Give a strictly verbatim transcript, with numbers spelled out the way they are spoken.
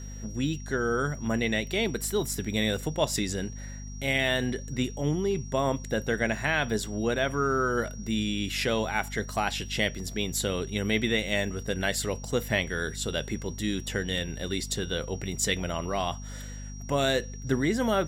weaker Monday night game, but still it's the beginning of the football season. And the only bump that they're going to have is whatever the show after Clash of Champions means. So, you know, maybe they end with a nice little cliffhanger so that people do turn in at least to the opening segment on Raw. But the reason why